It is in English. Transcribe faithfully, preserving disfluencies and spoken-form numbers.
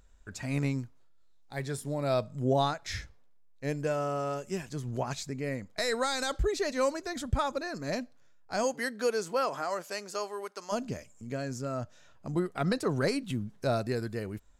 entertaining. I just want to watch and, uh, yeah, just watch the game. Hey, Ryan, I appreciate you, homie. Thanks for popping in, man. I hope you're good as well. How are things over with the Mud Gang? You guys, uh, I meant to raid you uh, the other day. We